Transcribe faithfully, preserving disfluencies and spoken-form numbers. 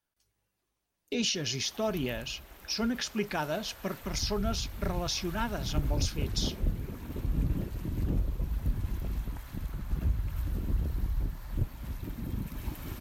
Eixes històries són explicades per persones relacionades amb els fets.